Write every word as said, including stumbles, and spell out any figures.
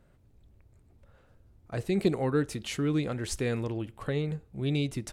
I think in order to truly understand Little Ukraine, we need to